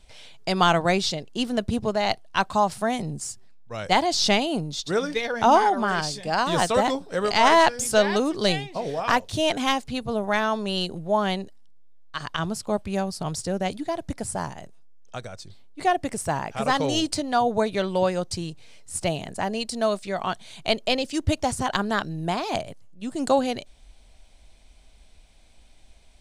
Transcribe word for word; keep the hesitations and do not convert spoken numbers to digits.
in moderation. Even the people that I call friends. Right. That has changed. Really? Very oh my God. Your circle? That, absolutely. Oh wow. I can't have people around me. One, I, I'm a Scorpio, so I'm still that. You got to pick a side. I got you. You got to pick a side because I cold. need to know where your loyalty stands. I need to know if you're on, and and if you pick that side, I'm not mad. You can go ahead and